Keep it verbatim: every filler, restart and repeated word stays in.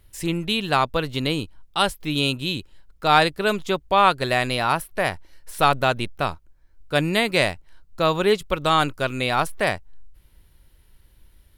सिंडी लापर जनेही हस्तियें गी कार्यक्रम च भाग लैने आस्तै साद्दा दित्ता, कन्नै गै कवरेज प्रदान करने आस्तै।